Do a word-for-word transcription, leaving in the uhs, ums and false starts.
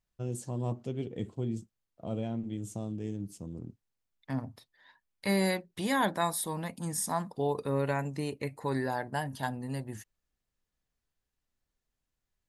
Hani sanatta bir ekol arayan bir insan değilim sanırım. Evet. Ee, bir yerden sonra insan o öğrendiği ekollerden kendine bir